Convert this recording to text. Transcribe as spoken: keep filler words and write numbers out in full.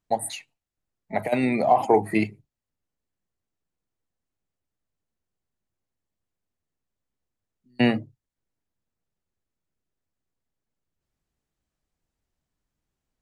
مصر. مكان اخرج فيه. مم.